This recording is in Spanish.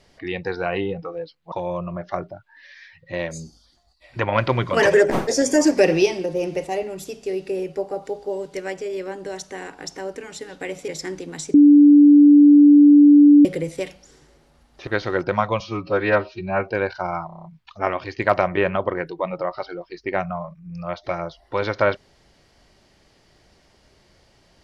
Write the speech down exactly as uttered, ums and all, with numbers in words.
clientes de ahí, entonces ojo, no me falta. Eh, de momento muy Bueno, contento. pero eso está súper bien, lo de empezar en un sitio y que poco a poco te vaya llevando hasta, hasta otro, no sé, me parece interesante y más si de crecer. Sí que eso, que el tema consultoría al final te deja la logística también, ¿no? Porque tú cuando trabajas en logística no, no estás, puedes estar